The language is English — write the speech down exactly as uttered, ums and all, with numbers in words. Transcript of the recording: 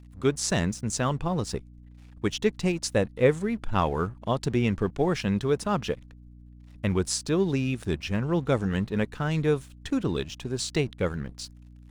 good sense and sound policy, which dictates that every power ought to be in proportion to its object, and would still leave the general government in a kind of tutelage to the state governments.